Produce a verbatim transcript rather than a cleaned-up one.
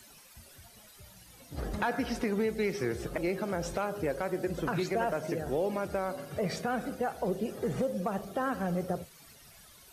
Άτυχη στιγμή επίσης. Είχαμε αστάθεια, κάτι δεν σου βγήκε με τα σηκώματα. Αισθάνθηκα ότι δεν πατάγανε τα